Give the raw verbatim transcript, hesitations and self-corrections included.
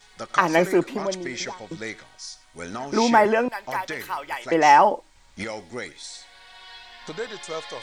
อ่านหนังสือพิมพ์วันนี้รู้ไหมเรื่องนั้นกลายเป็นข่าวใหญ่ไปแล้ว Your Grace Today the twelfth of